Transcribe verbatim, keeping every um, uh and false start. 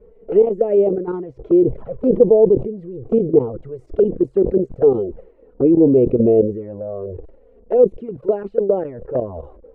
And as I am an honest kid, I think of all the things we did now to escape the serpent's tongue. We will make amends ere long. Else Kid flash a liar call.